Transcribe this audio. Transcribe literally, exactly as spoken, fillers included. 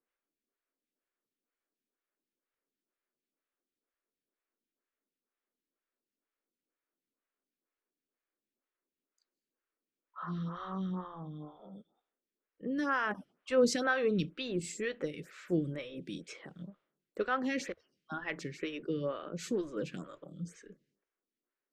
哦，那就相当于你必须得付那一笔钱了。就刚开始可能还只是一个数字上的东西。